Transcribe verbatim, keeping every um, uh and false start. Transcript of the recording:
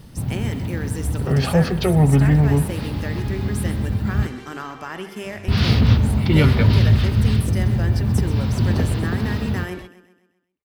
And irresistible resolving적으로 밀리는 거. saving thirty-three percent with Prime on all body care and candles. 기념병. Get a fifteen stem bunch of tulips for just nine ninety-nine.